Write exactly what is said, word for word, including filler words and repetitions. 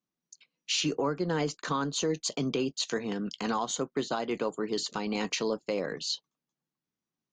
She organized concerts and dates for him and also presided over his financial affairs.